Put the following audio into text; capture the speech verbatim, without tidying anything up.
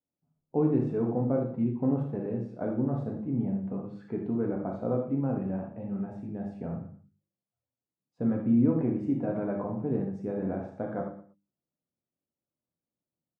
Hoy deseo compartir con ustedes algunos sentimientos que tuve la pasada primavera en una asignación. Se me pidió que visitara la conferencia de la Staccato